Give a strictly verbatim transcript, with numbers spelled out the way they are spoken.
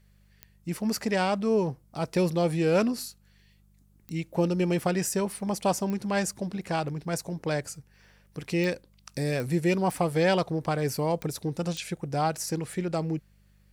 E fomos criados até os nove anos. E quando minha mãe faleceu, foi uma situação muito mais complicada, muito mais complexa. Porque é, viver numa favela como Paraisópolis, com tantas dificuldades, sendo filho da